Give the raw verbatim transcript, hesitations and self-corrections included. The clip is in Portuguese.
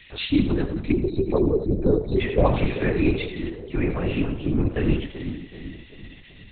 tipo, né? Porque é um esporte diferente, que eu imagino que muita gente